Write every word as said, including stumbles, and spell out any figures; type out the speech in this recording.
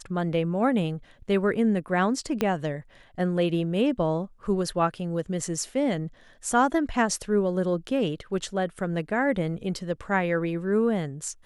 Monday morning, they were in the grounds together, and Lady Mabel, who was walking with Missus Finn, saw them pass through a little gate which led from the garden into the priory ruins.